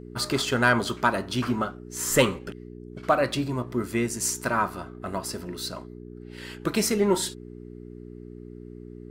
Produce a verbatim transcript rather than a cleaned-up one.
nós questionarmos o paradigma sempre. O paradigma, por vezes, trava a nossa evolução. Porque se ele nos